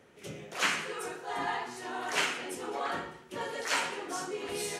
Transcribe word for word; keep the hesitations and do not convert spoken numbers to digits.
Into reflection, into one, 'cause it's like you want me.